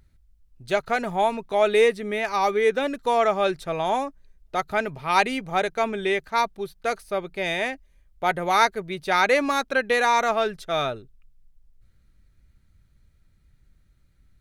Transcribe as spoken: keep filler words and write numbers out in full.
जखन हम कॉलेजमे आवेदन कऽ रहल छलहुँ तखन भारी भरकम लेखा पुस्तकसभकेँ पढ़बाक विचारे मात्र डेरा रहल छल।